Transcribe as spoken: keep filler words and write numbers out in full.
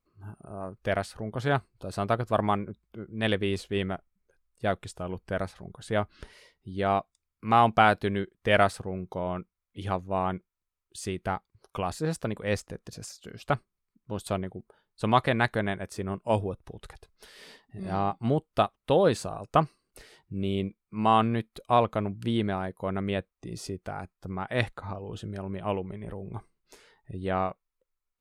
teräsrunkosia, tai sanotaanko, että varmaan neljä viisi viime jäykkistä on ollut teräsrunkosia, ja mä oon päätynyt teräsrunkoon ihan vaan siitä klassisesta niin kuin esteettisestä syystä. Musta se on, niin kuin, se on makeen näköinen, että siinä on ohuet putket. Mm. Ja, mutta toisaalta, niin mä oon nyt alkanut viime aikoina miettiä sitä, että mä ehkä haluaisin mieluummin alumiinirungo. Ja